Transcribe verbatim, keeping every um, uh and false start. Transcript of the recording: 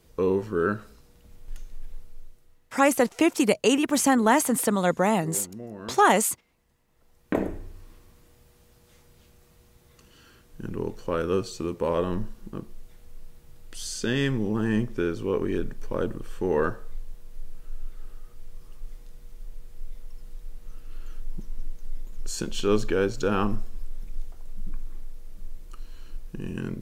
over. Priced at fifty to eighty percent less than similar brands. Plus, and we'll apply those to the bottom. Same length as what we had applied before. Cinch those guys down. And